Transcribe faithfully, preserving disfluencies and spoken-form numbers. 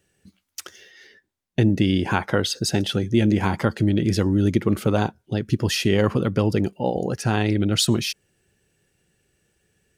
indie hackers, essentially. The indie hacker community is a really good one for that. Like, people share what they're building all the time, and there's so much